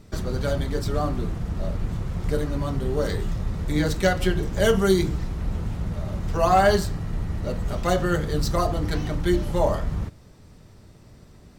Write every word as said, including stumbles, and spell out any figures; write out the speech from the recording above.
By the time he gets around to uh, getting them underway, he has captured every uh, prize that a piper in Scotland can compete for.